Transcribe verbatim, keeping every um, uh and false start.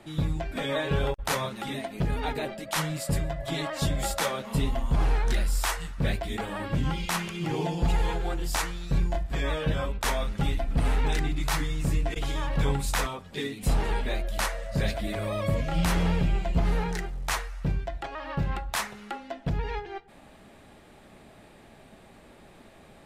You better park it. I got the keys to get you started. Yes, back it on me. Oh, I wanna see you better park it. ninety degrees in the heat, don't stop it. Back it, back it on me.